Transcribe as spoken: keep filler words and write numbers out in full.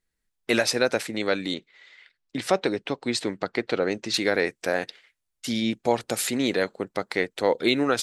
e la serata finiva lì. Il fatto che tu acquisti un pacchetto da venti sigarette ti porta a finire quel pacchetto e in una